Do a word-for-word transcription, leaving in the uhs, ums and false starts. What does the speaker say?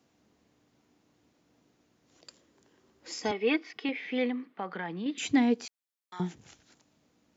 советский фильм пограничная тишина